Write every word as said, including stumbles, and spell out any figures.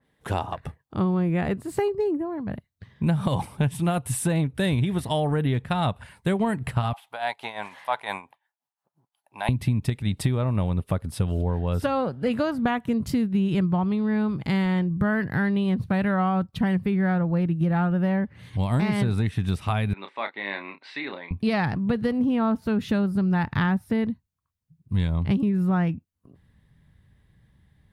cop. Oh my God. It's the same thing. Don't worry about it. No, it's not the same thing. He was already a cop. There weren't cops back in fucking nineteen tickety two. I don't know when the fucking Civil War was. So they goes back into the embalming room, and Bert, Ernie, and Spider are all trying to figure out a way to get out of there. Well, Ernie and, says they should just hide in the fucking ceiling. Yeah, but then he also shows them that acid. Yeah. And he's like,